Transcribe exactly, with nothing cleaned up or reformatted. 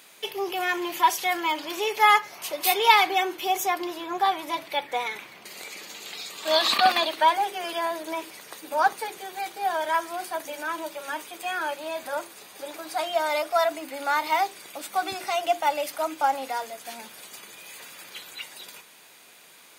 क्योंकि मैं अपनी फर्स्ट टाइम में विजिट था। तो चलिए अभी हम फिर से अपनी चीज़ों का विजिट करते हैं। दोस्तों मेरी पहले की वीडियोस में बहुत से चूहे थे और अब वो सब बीमार होकर मर चुके हैं और ये दो बिल्कुल सही है और एक और भी बीमार है, उसको भी दिखाएंगे। पहले इसको हम पानी डाल देते हैं।